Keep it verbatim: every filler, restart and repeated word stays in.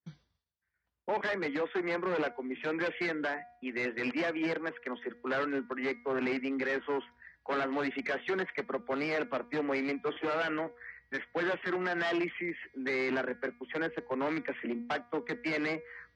Oh, Jaime, yo soy miembro de la Comisión de Hacienda y desde el día viernes que nos circularon el proyecto de ley de ingresos con las modificaciones que proponía el Partido Movimiento Ciudadano, después de hacer un análisis de las repercusiones económicas, el impacto que tiene,